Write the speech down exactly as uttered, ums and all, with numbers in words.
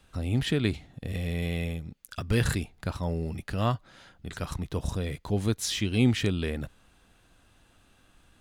חיים שלי, הבכי, ככה הוא נקרא, נלקח מתוך קובץ שירים של